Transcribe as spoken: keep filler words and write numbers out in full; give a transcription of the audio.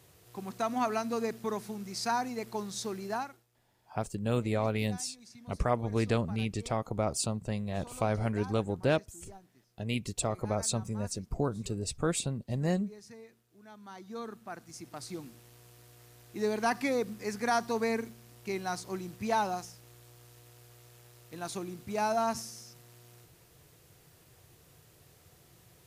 como estamos hablando de profundizar y de consolidar, have to know the audience. I probably don't need to talk about something at five hundred level depth. I need to talk about something that's important to this person, and then una mayor participación. Y de verdad que es grato ver que en las Olimpiadas, en las Olimpiadas